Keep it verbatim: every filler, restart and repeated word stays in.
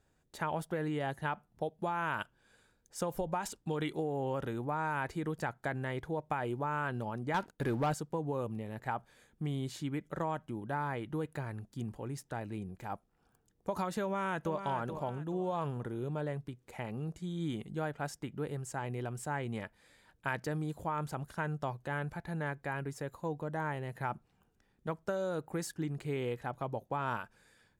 ชาวออสเตรเลียครับพบว่าโซโฟบัสโมริโอหรือว่าที่รู้จักกันในทั่วไปว่าหนอนยักษ์หรือว่าซูเปอร์เวิร์มเนี่ยนะครับมีชีวิตรอดอยู่ได้ด้วยการกินโพลีสไตรีนครับพวกเขาเชื่อว่าตัวอ่อนของด้วงหรือแมลงปีกแข็งที่ย่อยพลาสติกด้วยเอนไซม์ในลำไส้เนี่ยอาจจะมีความสำคัญต่อการพัฒนาการรีไซเคิลก็ได้นะครับดรคริสลินเคครับเขาบอกว่า